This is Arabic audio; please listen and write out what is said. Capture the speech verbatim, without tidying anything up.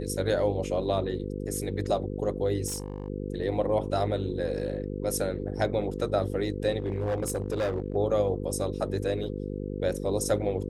سريع قوي ما شاء الله عليه، تحس ان بيطلع بالكوره كويس. تلاقيه مره واحده عمل آه، مثلا هجمه مرتده على الفريق التاني، بان هو مثلا طلع بالكوره وبصل لحد تاني، بقت خلاص هجمه مرتده